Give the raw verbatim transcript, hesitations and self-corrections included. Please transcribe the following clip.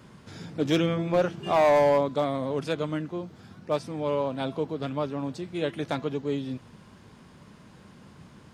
jury member Odisha ଗଭର୍ଣ୍ଣମେଣ୍ଟକୁ plus ନାଲ୍କୋକୁ ଧନ୍ୟବାଦ ଜଣାଉଛି କି ଆଟଲିଷ୍ଟ ତାଙ୍କ ଯୋଗୁଁ ଏଇ